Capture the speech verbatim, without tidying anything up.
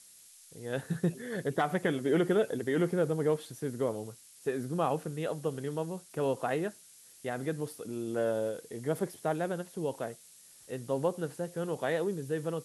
هي- انت على فكره اللي بيقولوا كده اللي بيقولوا كده ده ما جاوبش سي اس جو عموما. سي اس جو معروف ان هي افضل مليون مره كواقعيه. يعني بجد بص ال- الجرافيكس بتاع اللعبه نفسه واقعي. الضربات نفسها كمان واقعيه قوي، مش زي فالورانت